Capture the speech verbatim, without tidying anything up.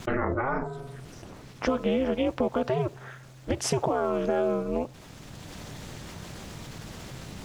Jogar? Joguei, joguei um pouco. Eu tenho vinte e cinco anos, né? Não...